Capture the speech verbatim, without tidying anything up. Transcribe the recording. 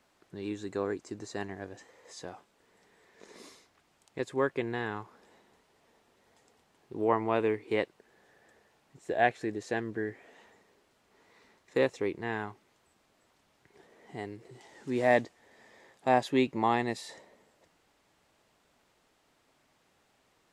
They usually go right through the center of it. So it's working now. The warm weather hit. It's actually December fifth right now, and we had last week minus